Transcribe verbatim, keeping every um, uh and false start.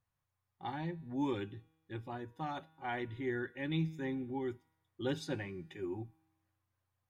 I would if I thought I'd hear anything worth listening to.